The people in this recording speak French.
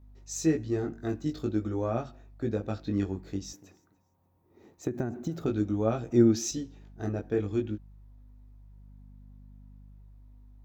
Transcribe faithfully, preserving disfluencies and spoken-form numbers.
C'est bien un titre de gloire que d'appartenir au Christ. C'est un titre de gloire et aussi un appel redouté.